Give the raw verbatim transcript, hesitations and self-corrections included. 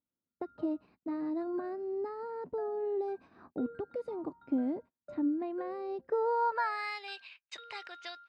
딱해. 나랑 만나볼래. 어떻게 생각해? 잔말 말고 말해. 좋다고 좋다고.